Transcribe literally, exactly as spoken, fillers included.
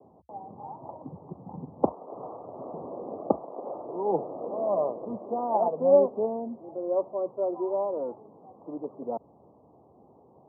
Oh, good shot, American. Anybody else want to try to do that, or should we just be done?